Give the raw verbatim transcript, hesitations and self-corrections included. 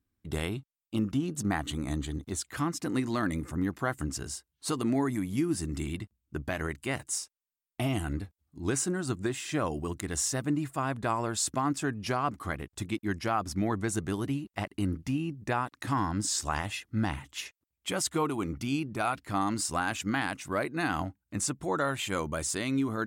day, Indeed's matching engine is constantly learning from your preferences, so the more you use Indeed, the better it gets. And listeners of this show will get a seventy-five dollars sponsored job credit to get your jobs more visibility at Indeed.com slash match. Just go to Indeed.com slash match right now and support our show by saying you heard